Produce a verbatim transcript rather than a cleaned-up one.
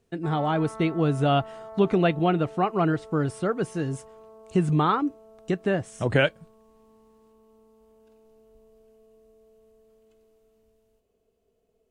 And how Iowa State was uh, looking like one of the front runners for his services. His mom, get this. Okay.